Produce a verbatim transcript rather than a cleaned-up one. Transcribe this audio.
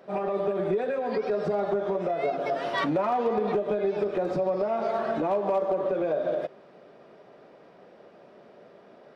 ಮಾಡೋದವ್ರಿಗೆ ಏನೇ ಒಂದು ಕೆಲಸ ಆಗ್ಬೇಕು ಅಂದಾಗ ನಾವು ನಿಮ್ ಜೊತೆ ನಿಂತು ಕೆಲಸವನ್ನ ನಾವು ಮಾಡ್ಕೊಡ್ತೇವೆ.